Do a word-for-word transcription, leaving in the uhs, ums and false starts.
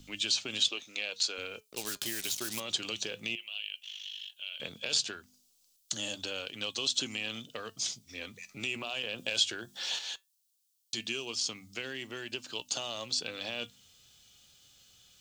We just finished looking at, uh, over a period of three months, we looked at Nehemiah uh, and Esther. And, uh, you know, those two men, or men, Nehemiah and Esther, to deal with some very, very difficult times and had